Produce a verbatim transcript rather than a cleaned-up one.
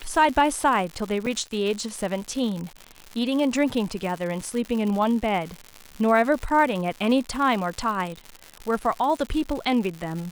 side by side till they reached the age of seventeen, eating and drinking together and sleeping in one bed, nor ever parting at any time or tide, wherefore all the people envied them.